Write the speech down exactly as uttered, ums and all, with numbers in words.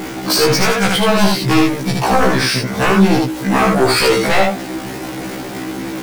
Es enthält natürlich den ikonischen Honey Mango Shaker,